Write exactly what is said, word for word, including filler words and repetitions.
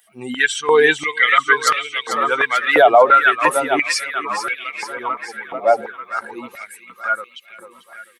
Y eso es lo que habrán pensado en la Comunidad de Madrid a la hora de decidir si promover la región como lugar de rodaje y facilitar a los